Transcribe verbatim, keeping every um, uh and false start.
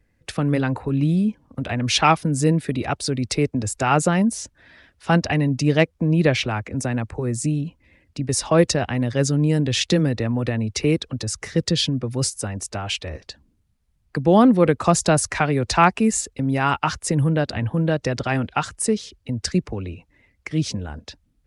von Melancholie und einem scharfen Sinn für die Absurditäten des Daseins, fand einen direkten Niederschlag in seiner Poesie, die bis heute eine resonierende Stimme der Modernität und des kritischen Bewusstseins darstellt. Geboren wurde Kostas Kariotakis im Jahr achtzehnhundert der dreiundachtzig in Tripoli, Griechenland.